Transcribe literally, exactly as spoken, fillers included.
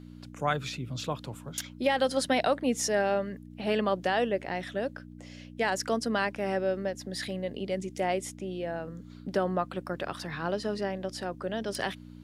de privacy van slachtoffers? Ja, dat was mij ook niet uh, helemaal duidelijk eigenlijk. Ja, het kan te maken hebben met misschien een identiteit die uh, dan makkelijker te achterhalen zou zijn. Dat zou kunnen. Dat is eigenlijk